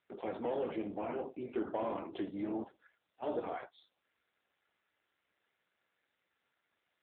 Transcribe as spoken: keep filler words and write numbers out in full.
the plasmalogen vinyl ether bond to yield aldehydes.